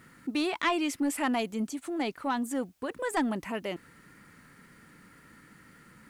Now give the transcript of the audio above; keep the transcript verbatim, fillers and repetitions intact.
बे आइरिश मोसानाय दिन्थिफुंनायखौ आं जोबोद मोजां मोनथारदों।